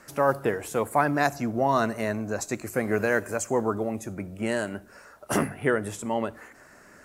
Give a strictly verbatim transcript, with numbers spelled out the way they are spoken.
Start there. So find Matthew one and uh, stick your finger there, because that's where we're going to begin here in just a moment.